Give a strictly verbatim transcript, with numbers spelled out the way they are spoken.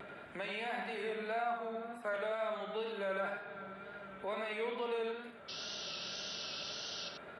من يهده الله فلا مضل له ومن يضلل